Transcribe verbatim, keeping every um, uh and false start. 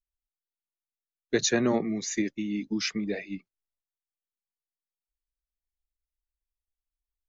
به چه نوع موسیقی گوش می دهی؟